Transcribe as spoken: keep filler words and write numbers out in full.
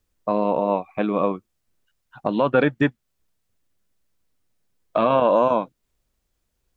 اه اه حلو قوي. الله، ده ريد ديد. اه اه